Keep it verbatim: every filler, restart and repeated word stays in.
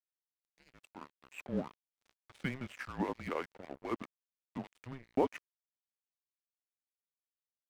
Score. The same is true on the iPhone eleven, though it's doing much